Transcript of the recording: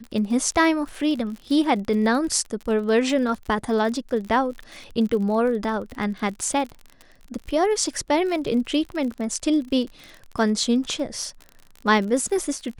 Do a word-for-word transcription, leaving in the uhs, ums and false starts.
In his time of freedom, he had denounced the perversion of pathological doubt into moral doubt and had said, "The purest experiment in treatment may still be conscientious. My business is to